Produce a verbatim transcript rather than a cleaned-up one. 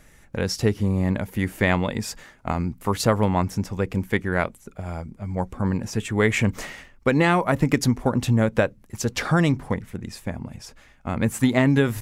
that is taking in a few families um, for several months until they can figure out uh, a more permanent situation. But now I think it's important to note that it's a turning point for these families. Um, it's the end of